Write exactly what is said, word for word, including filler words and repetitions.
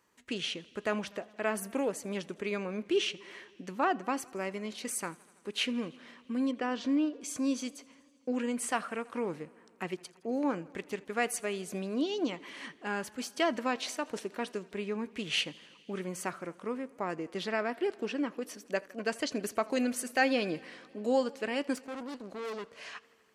в пище, потому что разброс между приемами пищи два-два с половиной часа. Почему? Мы не должны снизить уровень сахара крови, а ведь он претерпевает свои изменения э, спустя два часа после каждого приема пищи. Уровень сахара крови падает, и жировая клетка уже находится в достаточно беспокойном состоянии. Голод, вероятно, скоро будет голод.